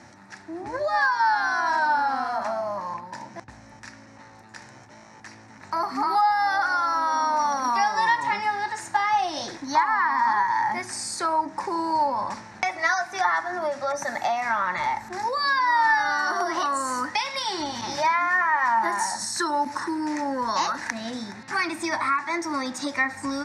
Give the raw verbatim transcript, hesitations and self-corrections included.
Whoa! Uh-huh. Whoa! They're a little tiny little spike. Yeah. That's so cool. And now let's see what happens when we blow some air on it. Whoa! It's spinning. Yeah. That's so cool. And pretty. We're going to see what happens when we take our flute